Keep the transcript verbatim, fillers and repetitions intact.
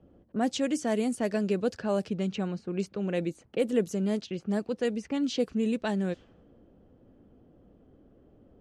მათ შორის არიან საგანგებოდ ქალაქიდან ჩამოსული სტუმრებიც, კედლებზე ნაჭრის ნაკუწებისგან შექმნილი პანოები.